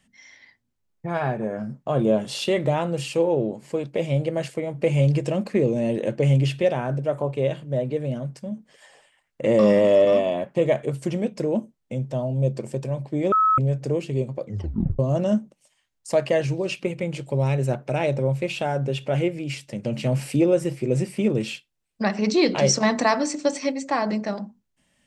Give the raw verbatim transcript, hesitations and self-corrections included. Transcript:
Cara, olha, chegar no show foi perrengue, mas foi um perrengue tranquilo, né? É perrengue esperado para qualquer mega evento. Aham. É, pegar, eu fui de metrô, então o metrô foi tranquilo. Metrô, cheguei em Copacabana. Só que as ruas perpendiculares à praia estavam fechadas para revista, então tinham filas e filas e filas. Não acredito. Aí, Só entrava se fosse revistado, então.